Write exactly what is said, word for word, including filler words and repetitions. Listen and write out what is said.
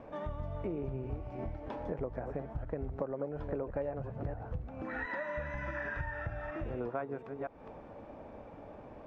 y es lo que hace, que por lo menos que lo que haya no se pierda. El gallo estrella.